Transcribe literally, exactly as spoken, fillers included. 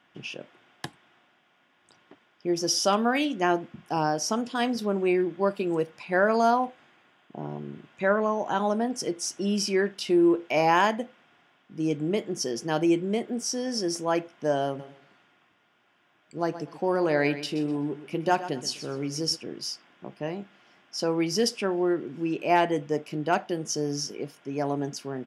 relationship. Here's a summary. Now, uh, sometimes when we're working with parallel um, parallel elements, it's easier to add the admittances. Now, the admittances is like the like the corollary to conductance for resistors. Okay, so resistor, we're, we added the conductances if the elements were in